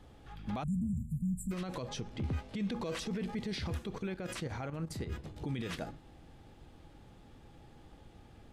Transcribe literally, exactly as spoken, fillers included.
ছিল না কচ্ছপটি, কিন্তু কচ্ছপের পিঠে শক্ত খোলের কাছে হার মানছে কুমিরের দাঁত।